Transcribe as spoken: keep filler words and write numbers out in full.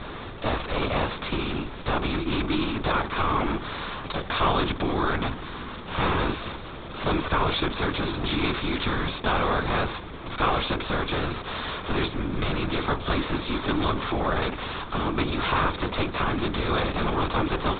F A S T W E B dot com. The College Board has some scholarship searches. G A Futures dot org has scholarship searches. So there's many different places you can look for it, um, but you have to take time to do it. And a lot of times it's a